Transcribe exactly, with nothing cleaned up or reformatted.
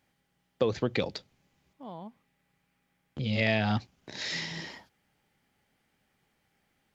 Both were killed. Oh. Yeah.